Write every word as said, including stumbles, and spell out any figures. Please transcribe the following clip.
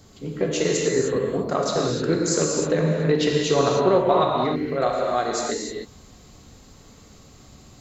fiindcă ce este de făcut, astfel încât să putem recepționa, probabil, fără a fi mare specific.